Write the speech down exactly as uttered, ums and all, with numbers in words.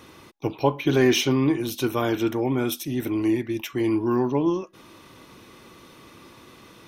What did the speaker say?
The population is divided almost evenly between rural